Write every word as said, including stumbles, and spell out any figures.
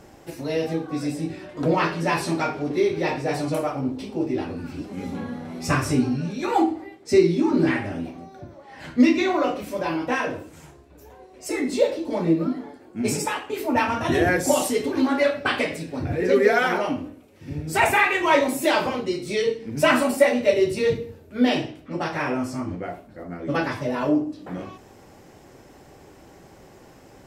frère que ceci une accusation qu'a porté puis accusation ça pas comme qui côté la bonne vie ça c'est yon c'est yon là-dedans mais il y a un autre qui est fondamental c'est Dieu qui connaît nous et c'est ça qui est fondamental yes. C'est tout le monde est paquet de points ça ça qui doit un servant de Dieu ça sont serviteurs de Dieu mais nous pas qu'à aller ensemble nous pas qu'à faire la route non